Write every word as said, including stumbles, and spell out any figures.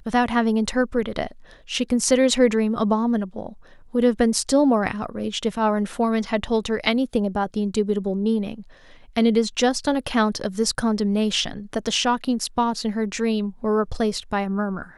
without having interpreted it. She considers her dream abominable, would have been still more outraged if our informant had told her anything about the indubitable meaning, and it is just on account of this condemnation that the shocking spots in her dream were replaced by a murmur.